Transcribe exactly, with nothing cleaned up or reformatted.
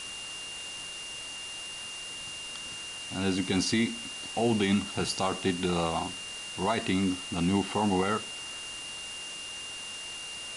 And as you can see, Odin has started uh, writing the new firmware